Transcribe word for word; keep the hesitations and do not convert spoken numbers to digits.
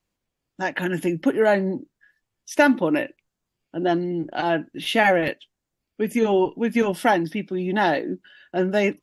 that kind of thing. Put your own stamp on it, and then uh, share it with your with your friends, people you know, and they